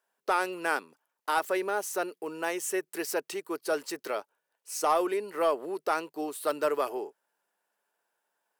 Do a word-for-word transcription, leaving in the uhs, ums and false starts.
ताङ नाम आफैमा सन् उन्नाइस सय त्रिसट्ठीको चलचित्र साओलिन र वु ताङको सन्दर्भ हो।